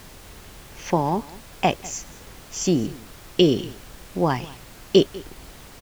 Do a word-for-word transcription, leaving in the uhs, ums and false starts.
four X C A Y eight.